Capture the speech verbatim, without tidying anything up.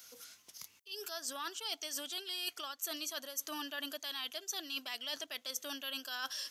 ఇంకా Juan show అయితే జూజంగ్లీ clothes అన్ని సదరేస్తూ ఉంటాడు. ఇంకా తన ఐటమ్స్ అన్ని బ్యాగ్లో అయితే పెట్టేస్తూ ఉంటాడు. ఇంకా